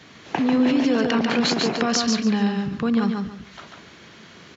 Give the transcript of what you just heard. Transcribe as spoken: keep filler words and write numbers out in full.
Не увидела, там просто пасмурно, понял?